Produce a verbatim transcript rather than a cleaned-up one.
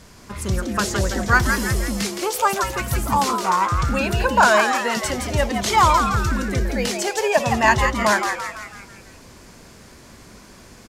And you're fussing with your brush. This liner fixes all of that. We've combined the intensity of a gel with the creativity of a magic marker.